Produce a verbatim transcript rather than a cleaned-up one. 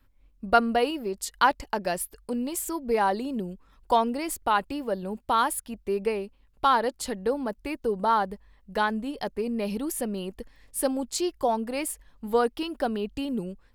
ਬੰਬਈ ਵਿੱਚ ਅੱਠ ਅਗਸਤ ਉੱਨੀ ਸੌ ਬਿਆਲ਼ੀ ਨੂੰ ਕਾਂਗਰਸ ਪਾਰਟੀ ਵੱਲੋਂ ਪਾਸ ਕੀਤੇ ਗਏ ਭਾਰਤ ਛੱਡੋ ਮਤੇ ਤੋਂ ਬਾਅਦ, ਗਾਂਧੀ ਅਤੇ ਨਹਿਰੂ ਸਮੇਤ ਸਮੁੱਚੀ ਕਾਂਗਰਸ ਵਰਕਿੰਗ ਕਮੇਟੀ ਨੂੰ